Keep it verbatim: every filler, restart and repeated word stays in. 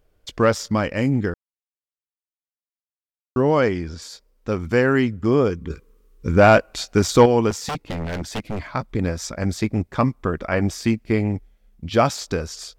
express my anger, destroys the very good that the soul is seeking. I'm seeking happiness, I'm seeking comfort, I'm seeking justice.